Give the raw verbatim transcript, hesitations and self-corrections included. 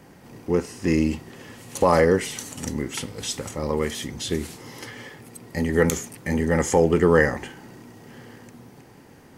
with the pliers. Let me move some of this stuff out of the way so you can see. And you're going to and you're going to fold it around.